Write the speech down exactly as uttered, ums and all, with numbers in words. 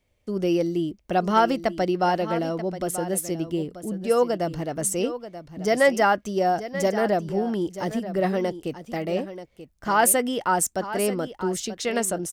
ತುದೆಯಲ್ಲಿ ಪ್ರಭಾವಿತ ಪರಿವಾರಗಳ ಒಬ್ಬ ಸದಸ್ಯರಿಗೆ ಉದ್ಯೋಗದ ಭರವಸೆ, ಜನಜಾತಿಯ ಜನರ ಭೂಮಿ ಅಧಿಗ್ರಹಣಕ್ಕೆ ತಡೆ, ಖಾಸಗಿ ಆಸ್ಪತ್ರೆ ಮತ್ತು ಶಿಕ್ಷಣ ಸಂಸ್ಥೆ